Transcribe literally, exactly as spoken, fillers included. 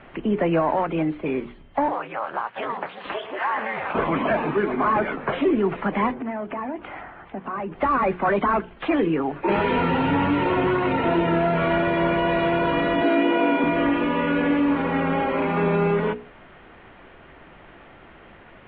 either your audiences or your lodgers. I'll kill you for that, Mel Garrett. If I die for it, I'll kill you.